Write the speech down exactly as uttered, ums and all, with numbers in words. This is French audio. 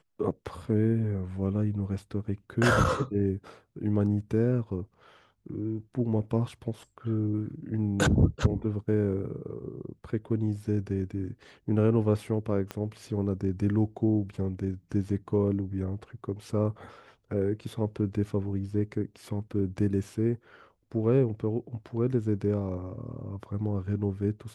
Après, euh, voilà, il ne resterait que l'aspect humanitaire. Euh, pour ma part, je pense que une, on devrait euh, préconiser des, des- une rénovation, par exemple, si on a des, des locaux ou bien des, des écoles ou bien un truc comme ça euh, qui sont un peu défavorisés, que- qui sont un peu délaissés. On pourrait, on peut, on pourrait les aider à, à vraiment à rénover tout